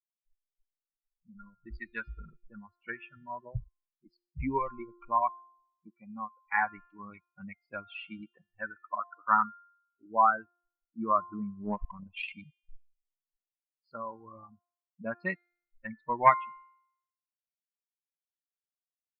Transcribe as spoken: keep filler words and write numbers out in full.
You know, this is just a demonstration model. It's purely a clock. You cannot add it to a, an Excel sheet and have a clock run while you are doing work on the sheet. So um, that's it. Thanks for watching.